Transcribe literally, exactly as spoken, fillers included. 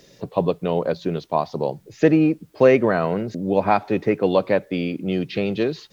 the public know as soon as possible. City playgrounds will have to take a look at the new changes